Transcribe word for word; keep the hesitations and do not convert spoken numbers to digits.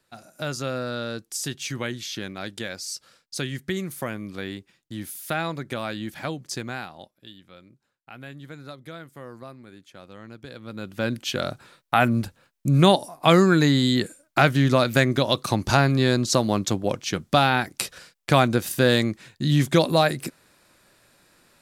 as a situation, I guess. So you've been friendly, you've found a guy, you've helped him out even, and then you've ended up going for a run with each other and a bit of an adventure. And not only have you like then got a companion, someone to watch your back kind of thing, you've got like